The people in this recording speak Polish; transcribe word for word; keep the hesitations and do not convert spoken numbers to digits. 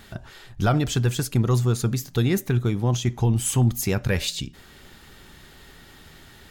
Dla mnie przede wszystkim rozwój osobisty to nie jest tylko i wyłącznie konsumpcja treści.